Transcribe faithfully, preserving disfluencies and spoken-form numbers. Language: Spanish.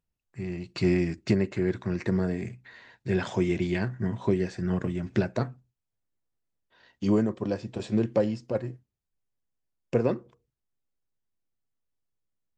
eh, que tiene que ver con el tema de, de la joyería, ¿no? Joyas en oro y en plata. Y bueno, por la situación del país, pare... ¿Perdón?